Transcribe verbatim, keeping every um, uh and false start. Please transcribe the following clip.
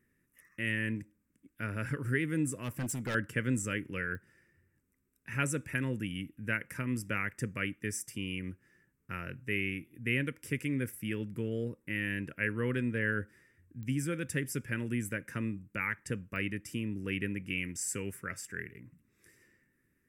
And uh, Ravens offensive guard Kevin Zeitler has a penalty that comes back to bite this team. Uh, they they end up kicking the field goal, and I wrote in there, these are the types of penalties that come back to bite a team late in the game. So frustrating.